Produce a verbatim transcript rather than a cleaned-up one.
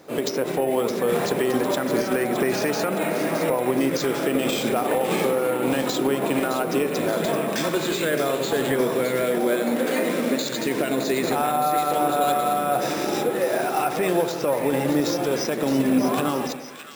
A big step forward for, to be in the Champions League this season, but we need to finish that off uh, next week in our Etihad. What does it say about Sergio Aguero when he missed two penalties? And uh, I think it was tough when he missed the second penalty.